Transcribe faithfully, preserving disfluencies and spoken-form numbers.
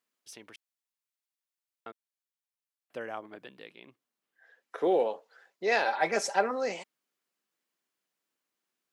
same percent. Um, third album I've been digging. Cool. Yeah, I guess I don't really